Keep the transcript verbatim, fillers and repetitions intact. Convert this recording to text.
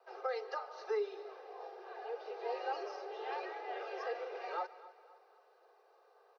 I mean, that's the...